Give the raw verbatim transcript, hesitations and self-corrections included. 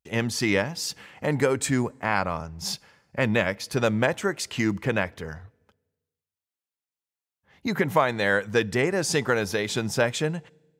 M C S and go to Add-ons, and next to the Metrics Cube connector. You can find there the Data Synchronization section